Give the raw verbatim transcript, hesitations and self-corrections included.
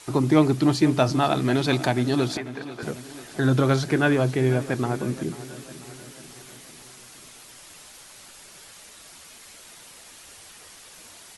contigo, aunque tú no sientas nada, al menos el cariño lo sientes, pero en el otro caso es que nadie va a querer hacer nada contigo.